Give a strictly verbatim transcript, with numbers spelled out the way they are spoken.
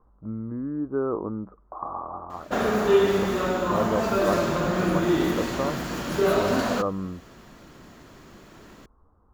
müde und ah, ähm,